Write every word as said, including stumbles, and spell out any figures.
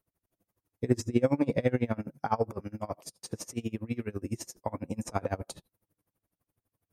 It is the only Ayreon album not to see re-release on Inside Out.